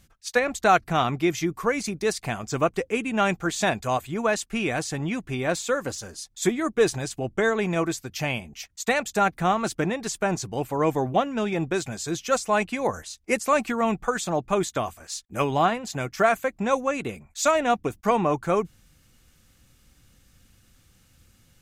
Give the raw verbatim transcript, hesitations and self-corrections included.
Stamps dot com gives you crazy discounts of up to eighty-nine percent off U S P S and U P S services, so your business will barely notice the change. Stamps dot com has been indispensable for over one million businesses just like yours. It's like your own personal post office. No lines, no traffic, no waiting. Sign up with promo code